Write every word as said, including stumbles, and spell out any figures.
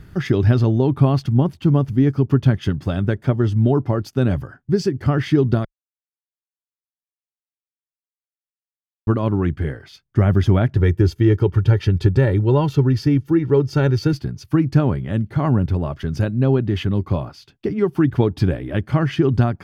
CarShield has a low-cost month-to-month vehicle protection plan that covers more parts than ever. Visit car shield dot com for auto repairs. Drivers who activate this vehicle protection today will also receive free roadside assistance, free towing, and car rental options at no additional cost. Get your free quote today at car shield dot com.